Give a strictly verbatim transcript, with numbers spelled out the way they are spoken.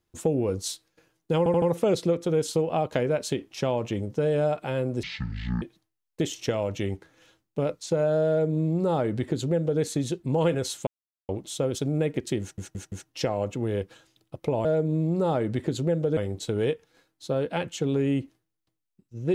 forwards. Now, when I first looked at this, I thought, okay, that's it charging there, and this is discharging. But um, no, because remember, this is minus volts, so it's a negative charge we're applying. Um, no, because remember, they're going to it. So actually, this